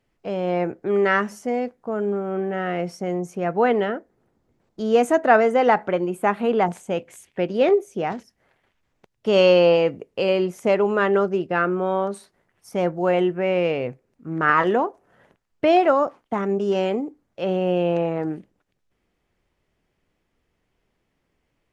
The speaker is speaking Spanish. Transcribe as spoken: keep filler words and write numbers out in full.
eh, nace con una esencia buena y es a través del aprendizaje y las experiencias que el ser humano, digamos, se vuelve malo, pero también em,